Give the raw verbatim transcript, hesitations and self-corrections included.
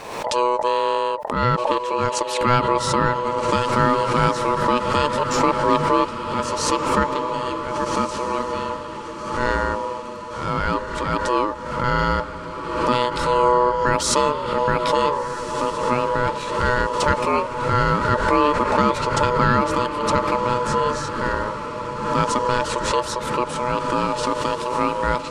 To the Patreon subscribers, sorry, thank you very much for the fun and trip record. That's a sin for me, Professor Rocky. And to thank you, Mercy, and Ricky. Thank you very much. And Turkey, and Brave, and Close to ten hours. Thank you, Turkey Menzies. That's a Master Chief subscription right there, so thank you very much.